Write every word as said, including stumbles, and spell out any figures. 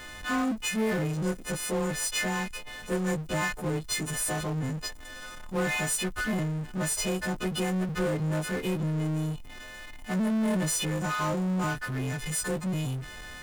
Old Terry looked the forest track, then led backward to the settlement, where Hester Prynne must take up again the burden of her ignominy, and the minister the hollow mockery of his good name.